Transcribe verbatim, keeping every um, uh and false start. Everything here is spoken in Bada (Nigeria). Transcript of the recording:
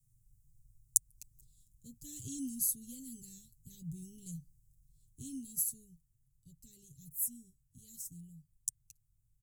Oka inusu yelanga yabuyule, inusu okali ati iyashilo.